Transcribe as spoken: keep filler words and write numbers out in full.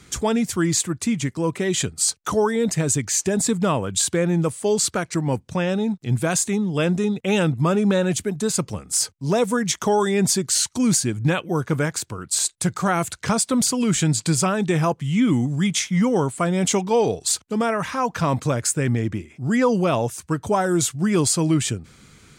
twenty-three strategic locations. Corient has extensive knowledge spanning the full spectrum of planning, investing, lending, and money management disciplines. Leverage Corient's exclusive network of experts to craft custom solutions designed to help you reach your financial goals, no matter how complex they may be. Real wealth requires real solutions.